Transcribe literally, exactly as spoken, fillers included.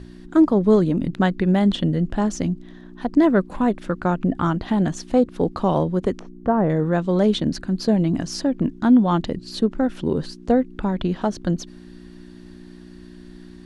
Uncle William, it might be mentioned in passing, had never quite forgotten Aunt Hannah's fateful call with its dire revelations concerning a certain unwanted, superfluous third-party husband's